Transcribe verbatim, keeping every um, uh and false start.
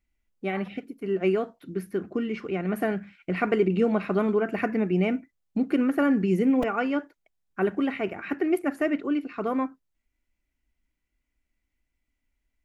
يعني حته العياط بس كل شويه، يعني مثلا الحبه اللي بيجيهم من الحضانه دولت لحد ما بينام، ممكن مثلا بيزن ويعيط على كل حاجه. حتى الميس نفسها بتقولي في الحضانه.